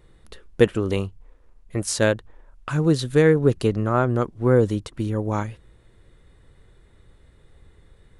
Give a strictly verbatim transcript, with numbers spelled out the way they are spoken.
bitterly and said, "I was very wicked, and I am not worthy to be your wife."